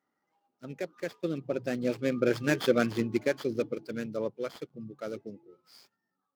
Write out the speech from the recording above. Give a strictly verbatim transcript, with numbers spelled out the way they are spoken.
En cap cas poden pertànyer els membres nats abans indicats al departament de la plaça convocada a concurs.